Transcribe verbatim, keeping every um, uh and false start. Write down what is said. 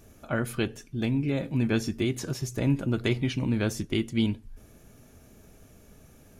Alfred Lengle, Universitätsassistent an der Technischen Universität Wien.